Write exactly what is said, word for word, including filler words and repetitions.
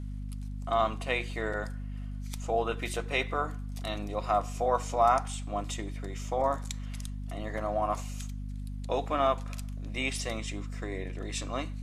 um, take your folded piece of paper, and you'll have four flaps, one, two, three, four, and you're going to want to f open up these things you've created recently.